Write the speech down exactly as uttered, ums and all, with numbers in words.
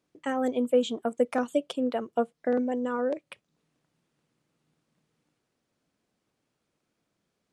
Alan invasion of the Gothic kingdom of Ermanaric.